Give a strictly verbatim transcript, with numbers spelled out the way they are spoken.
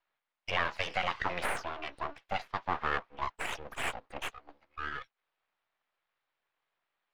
L'avis de la commission est donc défavorable sur ces deux amendements.